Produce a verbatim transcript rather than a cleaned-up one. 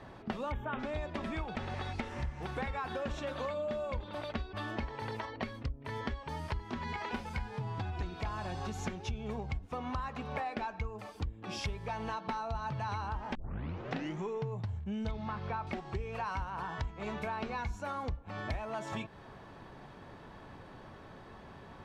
Lançamento, viu? O pegador chegou. Tem cara de santinho, fama de pegador. Chega na balada, errou, não marca bobeira. Entra em ação, elas ficam